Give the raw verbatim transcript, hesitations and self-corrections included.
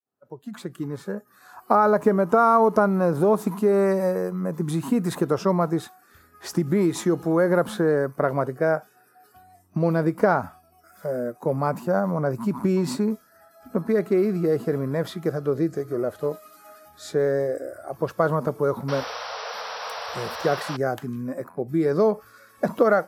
Από εκεί ξεκίνησε, αλλά και μετά όταν δόθηκε με την ψυχή της και το σώμα της στην ποίηση, όπου έγραψε πραγματικά μοναδικά ε, κομμάτια, μοναδική ποίηση, την οποία και η ίδια έχει ερμηνεύσει και θα το δείτε και όλο αυτό σε αποσπάσματα που έχουμε ε, φτιάξει για την εκπομπή εδώ. Ε, τώρα